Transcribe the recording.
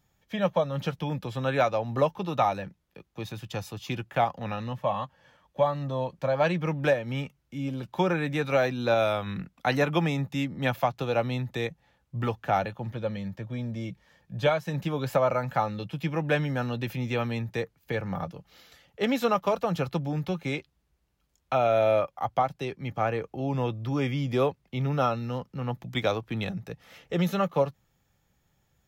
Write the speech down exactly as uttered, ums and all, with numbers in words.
fino a quando a un certo punto sono arrivato a un blocco totale. Questo è successo circa un anno fa, quando tra i vari problemi il correre dietro al, um, agli argomenti mi ha fatto veramente bloccare completamente, quindi già sentivo che stava arrancando, tutti i problemi mi hanno definitivamente fermato e mi sono accorto a un certo punto che uh, a parte mi pare uno o due video in un anno non ho pubblicato più niente e mi sono accorto